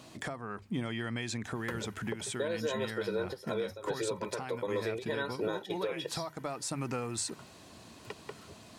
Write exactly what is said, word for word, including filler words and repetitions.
cover, you know, your amazing career as a producer and engineer in the, in the course of the time that we have today. But we'll, we'll let you talk about some of those